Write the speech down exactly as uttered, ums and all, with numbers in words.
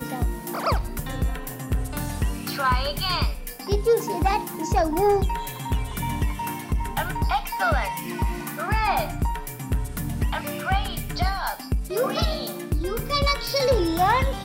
Try again. Did you see that? It's a wolf. Um, excellent. Red. Um, great job. You can, you can actually learn